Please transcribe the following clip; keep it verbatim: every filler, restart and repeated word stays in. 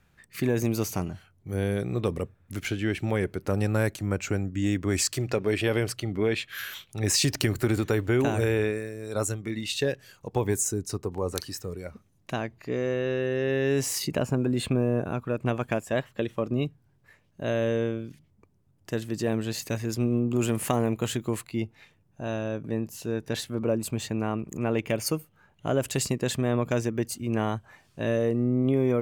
chwilę z nim zostanę. No dobra, wyprzedziłeś moje pytanie. Na jakim meczu N B A byłeś? Z kim to byłeś? Ja wiem, z kim byłeś. Z Sitkiem, który tutaj był. Tak. E, razem byliście. Opowiedz, co to była za historia. Tak, e, z Sitasem byliśmy akurat na wakacjach w Kalifornii. E, też wiedziałem, że Sitas jest dużym fanem koszykówki, e, więc też wybraliśmy się na, na Lakersów, ale wcześniej też miałem okazję być i na e, New York